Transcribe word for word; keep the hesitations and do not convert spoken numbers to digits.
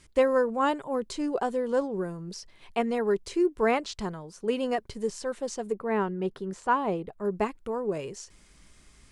There were one or two other little rooms, and there were two branch tunnels leading up to the surface of the ground, making side or back doorways.